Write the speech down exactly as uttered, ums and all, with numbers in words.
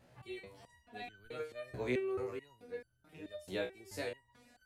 que el gobierno de Río ya quince años